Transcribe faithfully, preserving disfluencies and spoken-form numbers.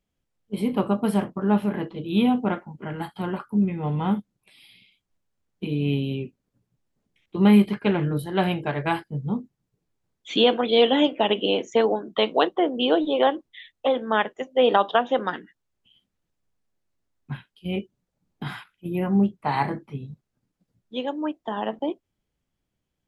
Y sí, toca pasar por la ferretería para comprar las tablas con mi mamá. Y tú me dijiste que las luces las encargaste, ¿no? Sí, amor, ya yo las encargué. Según tengo entendido, llegan el martes de la otra semana. Que, ah, que llega muy tarde. Llegan muy tarde.